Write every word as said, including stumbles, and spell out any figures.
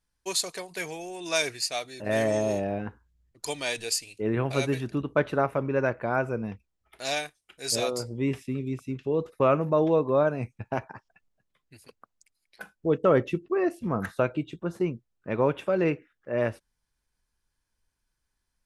Pô, só que é um terror leve, sabe? Meio É, comédia, assim. eles vão É, fazer bem- de tudo pra tirar a família da casa, né? é, exato. Eu vi sim, vi sim. Pô, tu foi lá no baú agora, hein? Pô, então, é tipo esse, mano. Só que, tipo assim, é igual eu te falei. É,